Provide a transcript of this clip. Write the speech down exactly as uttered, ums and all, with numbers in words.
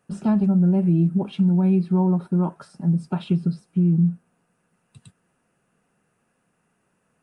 Standing on the levee, watching the waves roll off the rocks and the splashes of spume.